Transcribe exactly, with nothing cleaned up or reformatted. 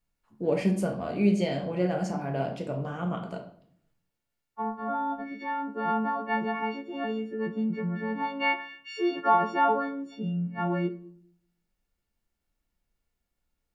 我是怎么遇见我这两个小孩的这个妈妈的。